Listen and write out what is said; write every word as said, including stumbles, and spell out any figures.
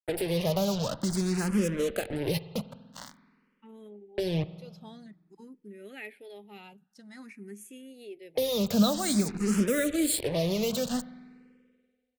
这个啥，但是我对这个啥特别没有感觉。嗯，就从旅游旅游来说的话，就没有什么新意，对吧？嗯，可能会有很多人会喜欢，因为就他